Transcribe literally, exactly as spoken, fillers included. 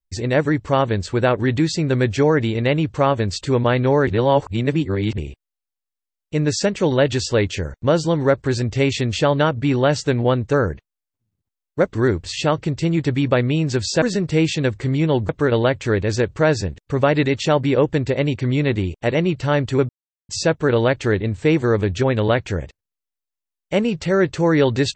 in every province without reducing the majority in any province to a minority. In the central legislature, Muslim representation shall not be less than one-third. Rep groups shall continue to be by means of representation of communal electorate as at present, provided it shall be open to any community, at any time to a separate electorate in favor of a joint electorate. Any territorial district